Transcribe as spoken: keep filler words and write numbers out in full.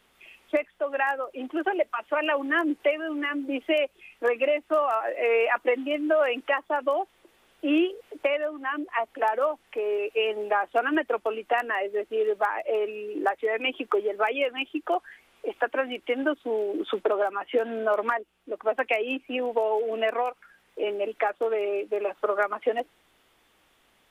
sexto grado. Incluso le pasó a la UNAM. T V UNAM dice regreso eh, aprendiendo en casa dos, y T V UNAM aclaró que en la zona metropolitana, es decir, el, la Ciudad de México y el Valle de México, está transmitiendo su, su programación normal. Lo que pasa que ahí sí hubo un error en el caso de, de las programaciones